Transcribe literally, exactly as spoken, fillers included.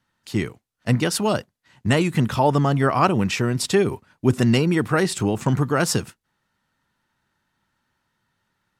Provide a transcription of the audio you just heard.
Q. And guess what? Now you can call them on your auto insurance too with the Name Your Price tool from Progressive.